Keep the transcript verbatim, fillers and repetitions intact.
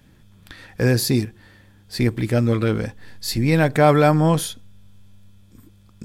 Es decir, sigue explicando al revés, si bien acá hablamos